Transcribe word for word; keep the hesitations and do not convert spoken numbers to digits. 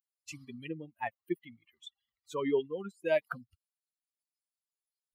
reaching the minimum at fifty meters. So you'll notice that comp